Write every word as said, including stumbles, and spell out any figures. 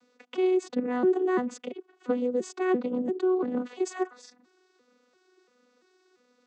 gazed around the landscape, for he was standing in the doorway of his house.